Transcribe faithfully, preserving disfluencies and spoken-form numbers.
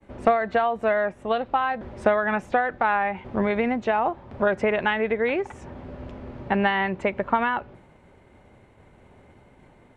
So our gels are solidified. So we're going to start by removing the gel, rotate it ninety degrees, and then take the comb out.